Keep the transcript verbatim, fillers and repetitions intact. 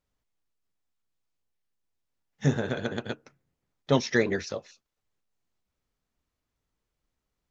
Don't strain yourself.